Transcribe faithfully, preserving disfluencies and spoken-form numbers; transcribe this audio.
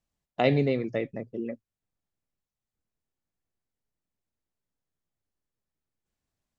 time ही नहीं मिलता इतना खेलने